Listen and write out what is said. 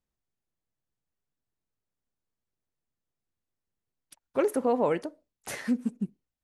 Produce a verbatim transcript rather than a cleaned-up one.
¿Cuál es tu juego favorito?